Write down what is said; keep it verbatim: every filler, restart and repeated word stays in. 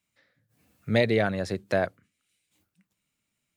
median ja sitten